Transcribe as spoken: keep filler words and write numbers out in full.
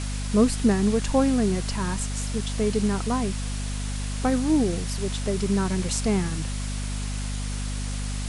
Most men were toiling at tasks which they did not like, by rules which they did not understand.